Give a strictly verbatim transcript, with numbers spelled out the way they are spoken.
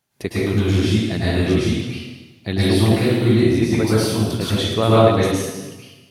technologie analogique, elles ont calculé des équations de trajectoire balistique.